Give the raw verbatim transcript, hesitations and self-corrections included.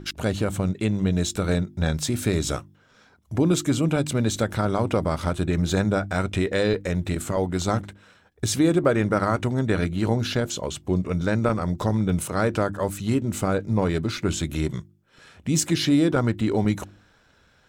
Sprecher von Innenministerin Nancy Faeser. Bundesgesundheitsminister Karl Lauterbach hatte dem Sender R T L N T V gesagt, es werde bei den Beratungen der Regierungschefs aus Bund und Ländern am kommenden Freitag auf jeden Fall neue Beschlüsse geben. Dies geschehe, damit die Omikron